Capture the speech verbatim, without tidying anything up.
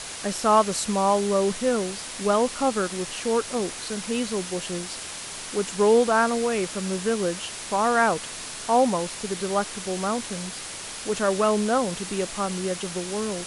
I saw the small, low hills, well covered with short oaks and hazel bushes, which rolled on away from the village far out, almost to the Delectable Mountains, which are well known to be upon the edge of the world.